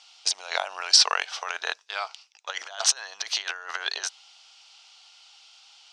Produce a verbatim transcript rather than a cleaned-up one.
is to be like, I'm really sorry for what I did. Yeah. Like, that's an indicator of it is